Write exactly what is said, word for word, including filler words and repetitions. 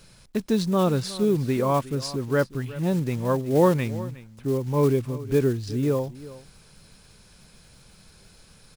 It does not assume the office of reprehending or warning through a motive of bitter zeal.